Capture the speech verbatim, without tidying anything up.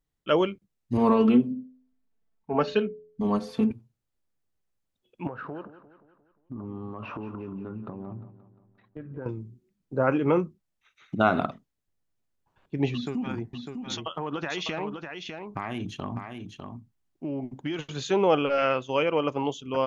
الأول. هو راجل. ممثل. ممثل. مشهور مشهور جدا طبعا. جدا. ده عادل إمام. لا لا. أكيد مش السؤال دي. هو دلوقتي عايش يعني. عايش اه عايش اه. وكبير في السن ولا صغير ولا في النص اللي هو